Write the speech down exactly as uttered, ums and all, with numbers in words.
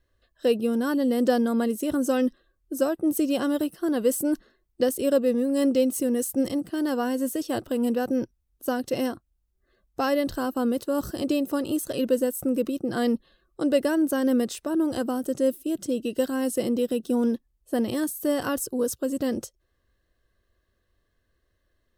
regionalen Ländern normalisieren sollen, sollten sie die Amerikaner wissen, dass ihre Bemühungen den Zionisten in keiner Weise Sicherheit bringen werden, sagte er. Biden traf am Mittwoch in den von Israel besetzten Gebieten ein und begann seine mit Spannung erwartete viertägige Reise in die Region, seine erste als U S-Präsident.